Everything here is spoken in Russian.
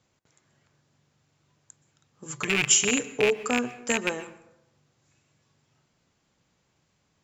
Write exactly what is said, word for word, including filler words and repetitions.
включи окко тв